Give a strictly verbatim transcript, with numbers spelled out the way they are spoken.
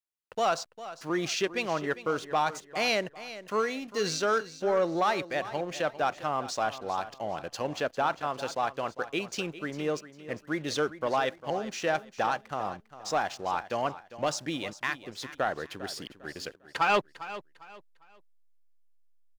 Plus, free shipping on your first box and free dessert for life at homechef.com slash locked on. That's homechef.com slash locked on for eighteen free meals and free dessert for life. Homechef.com slash locked on. Must be an active subscriber to receive free dessert. Kyle, Kyle, Kyle, Kyle.